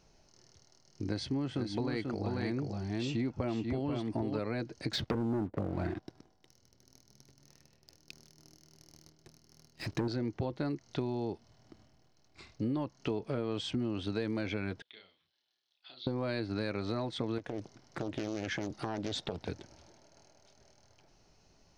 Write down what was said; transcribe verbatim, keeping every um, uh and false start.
The smoothest black line, line superimposed on the red experimental line. It is important to not to over-smooth the measured curve, otherwise the results of the cal calculation are distorted.